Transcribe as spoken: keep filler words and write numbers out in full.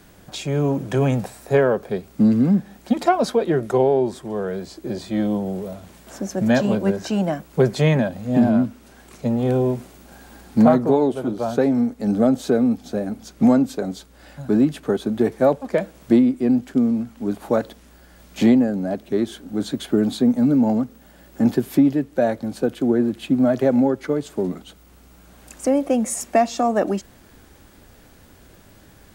You doing therapy. Mm-hmm. Can you tell us what your goals were as, as you uh, this was with met G with, with Gina? With Gina, yeah. Mm-hmm. Can you My goals were the same in one sense, one sense uh, with each person, to help okay. be in tune with what Gina, in that case, was experiencing in the moment, and to feed it back in such a way that she might have more choicefulness. Is there anything special that we